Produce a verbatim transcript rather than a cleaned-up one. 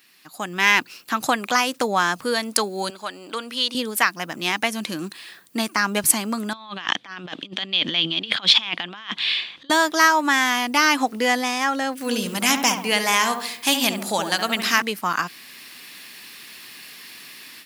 คนมากทั้งคนใกล้ตัวเพื่อนจูนคนรุ่นพี่ที่รู้จักอะไรแบบนี้ไปจนถึงในตามเว็บไซต์เมืองนอกอะตามแบบอินเทอร์เน็ตอะไรเงี้ยที่เขาแชร์กันว่าเลิกเหล้ามาได้หกเดือนแล้วเลิกบุหรี่มาได้แปดเดือนแล้วให้เห็นผลแล้วก็เป็นภาพ before after